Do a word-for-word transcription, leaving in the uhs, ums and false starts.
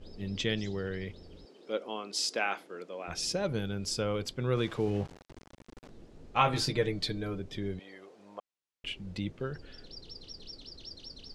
in January, but on staff for the last seven. And so it's been really cool, obviously getting to know the two of you much deeper.